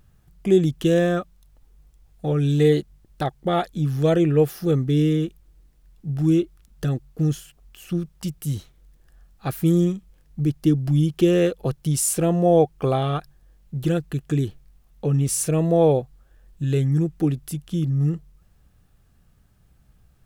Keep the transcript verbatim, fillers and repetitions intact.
Klelike ole takpa ivoire lofuembe bue dan kunsu titi afin bete buike oti sramo kla gra kekle oni sramo le nyinu politiki nu